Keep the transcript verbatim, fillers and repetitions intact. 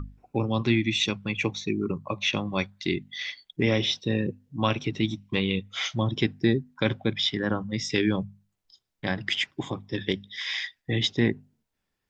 Ormanda yürüyüş yapmayı çok seviyorum. Akşam vakti veya işte markete gitmeyi, markette garip garip şeyler almayı seviyorum. Yani küçük ufak tefek. Ve işte